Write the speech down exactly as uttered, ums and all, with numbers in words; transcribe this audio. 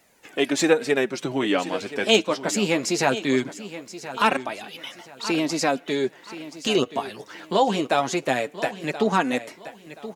Eikö sitä, siinä ei pysty huijaamaan sitten? Ei, koska siihen sisältyy arpajainen. Siihen sisältyy kilpailu. Louhinta on sitä, että ne tuhannet